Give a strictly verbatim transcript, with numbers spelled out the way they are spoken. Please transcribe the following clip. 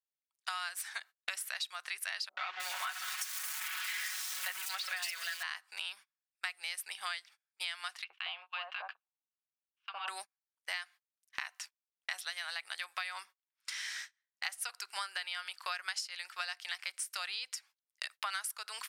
az összes matricás albumot. Pedig most olyan jó lenne látni, megnézni, hogy milyen matricáim voltak. Szomorú, de hát ez legyen a legnagyobb bajom. Ezt szoktuk mondani, amikor mesélünk valakinek egy sztorit, panaszkodunk